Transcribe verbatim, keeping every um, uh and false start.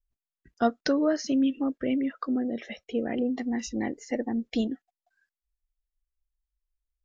Obtuvo asimismo premios como el del Festival Internacional Cervantino.